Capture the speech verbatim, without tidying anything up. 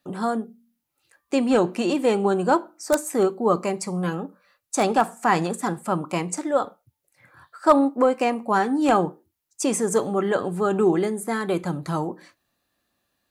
hơn. Tìm hiểu kỹ về nguồn gốc, xuất xứ của kem chống nắng, tránh gặp phải những sản phẩm kém chất lượng. Không bôi kem quá nhiều, chỉ sử dụng một lượng vừa đủ lên da để thẩm thấu,